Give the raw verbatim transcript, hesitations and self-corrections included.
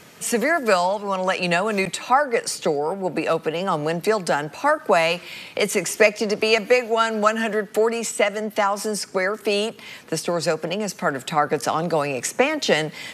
Sevierville, we want to let you know a new Target store will be opening on Winfield Dunn Parkway. It's expected to be a big one, one hundred forty-seven thousand square feet. The store's opening is part of Target's ongoing expansion.